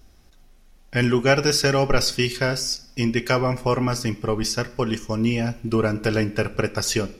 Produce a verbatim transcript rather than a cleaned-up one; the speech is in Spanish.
En lugar de ser obras fijas, indicaban formas de improvisar polifonía durante la interpretación.